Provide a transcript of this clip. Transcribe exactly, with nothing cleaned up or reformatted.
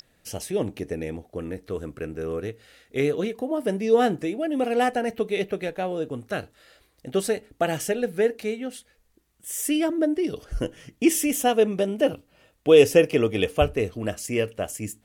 que tenemos con estos emprendedores. Eh, Oye, ¿cómo has vendido antes? Y bueno, y me relatan esto que, esto que acabo de contar. Entonces, para hacerles ver que ellos sí han vendido y sí saben vender. Puede ser que lo que les falte es una cierta